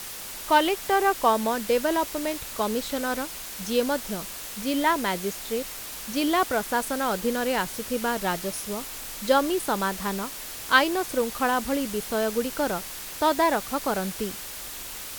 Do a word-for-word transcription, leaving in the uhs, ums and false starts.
Collector କମ development commissioner, ଯିଏ ମଧ୍ୟ ଜିଲ୍ଲା ମାଜିଷ୍ଟ୍ରେଟ, ଜିଲ୍ଲା ପ୍ରଶାସନ ଅଧୀନରେ ଆସୁଥିବା ରାଜସ୍ୱ, ଜମି ସମାଧାନ, ଆଇନ ଶୃଙ୍ଖଳା ଭଳି ବିଷୟଗୁଡ଼ିକର ତଦାରଖ କରନ୍ତି ।